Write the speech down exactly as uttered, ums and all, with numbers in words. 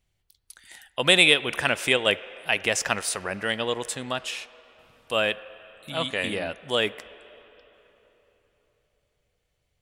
Omitting it would kind of feel like, I guess, kind of surrendering a little too much. But, okay. yeah, like...